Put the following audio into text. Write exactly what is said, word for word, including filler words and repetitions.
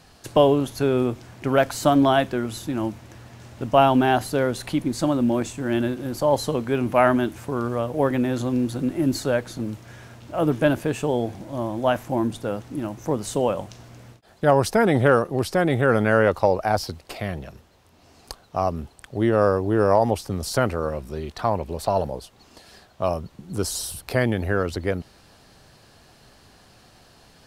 Exposed to direct sunlight, there's, you know, the biomass there is keeping some of the moisture in it. It's also a good environment for uh, organisms and insects and other beneficial uh, life forms to, you know, for the soil. Yeah, we're standing here. We're standing here in an area called Acid Canyon. Um, we are we are almost in the center of the town of Los Alamos. Uh, this canyon here is again